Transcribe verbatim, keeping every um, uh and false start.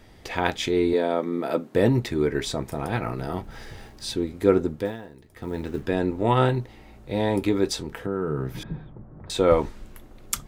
attach a um, a bend to it or something. I don't know. So we can go to the bend, come into the bend one, and give it some curves. So